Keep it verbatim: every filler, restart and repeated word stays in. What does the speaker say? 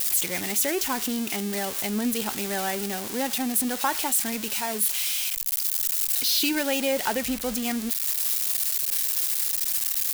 Instagram, and I started talking, and real and Lindsay helped me realize, you know, we have to turn this into a podcast, Marie, because she related, other people D M'd me.